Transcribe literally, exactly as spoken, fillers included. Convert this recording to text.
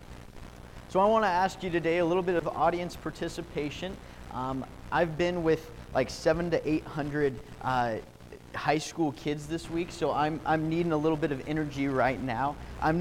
So I want to ask you today a little bit of audience participation. Um, I've been with like seven to eight hundred uh, high school kids this week, so I'm I'm needing a little bit of energy right now. I'm